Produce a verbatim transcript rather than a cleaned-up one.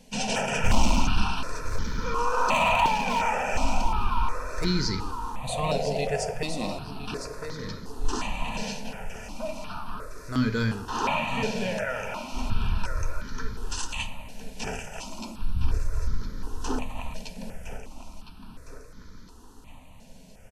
Easy. That's right, body disappears. disappears. No, don't. Get there.